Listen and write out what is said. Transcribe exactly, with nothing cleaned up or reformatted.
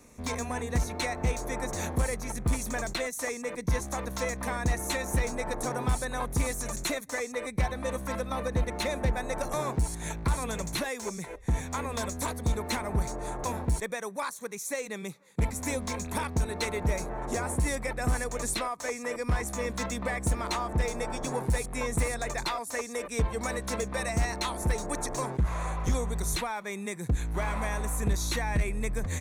Getting money that you get eight figures. But at G's and P's, man, I been say, nigga, just start the fair con, that sensei. Nigga told him I been on ten since the tenth grade. Nigga got a middle finger longer than the Kim, baby. My nigga, uh, I don't let them play with me. I don't let them talk to me no kind of way. Uh, they better watch what they say to me. Nigga still getting popped on the day to day. Yeah, I still got the hundred with a small face. Nigga might spend fifty racks in my off day. Nigga, you a fake D N Z like the all say. Nigga, if you run it to me, better have all stay with you. Uh, you a Rico Suave, nigga. Ride around, listen to Sade, nigga.